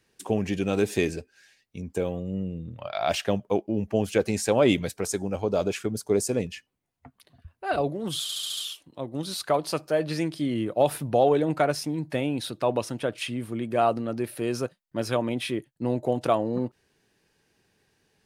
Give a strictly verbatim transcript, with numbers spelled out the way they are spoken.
escondido na defesa. Então, acho que é um, um ponto de atenção aí, mas para a segunda rodada acho que foi uma escolha excelente. É, alguns, alguns scouts até dizem que off-ball ele é um cara assim intenso, tal, bastante ativo, ligado na defesa, mas realmente num contra um